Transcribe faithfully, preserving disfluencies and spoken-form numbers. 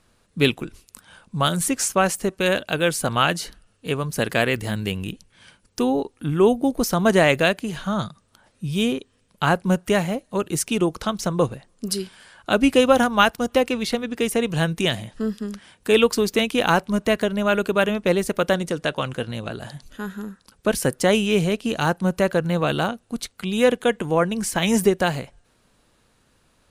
बिल्कुल, मानसिक स्वास्थ्य पर अगर समाज एवं सरकारें ध्यान देंगी तो लोगों को समझ आएगा कि हाँ, ये आत्महत्या है और इसकी रोकथाम संभव है जी। अभी कई बार हम आत्महत्या के विषय में भी कई सारी भ्रांतियां हैं। कई लोग सोचते हैं कि आत्महत्या करने वालों के बारे में पहले से पता नहीं चलता कौन करने वाला है। हाँ हाँ। पर सच्चाई ये है कि आत्महत्या करने वाला कुछ क्लियर कट वार्निंग साइंस देता है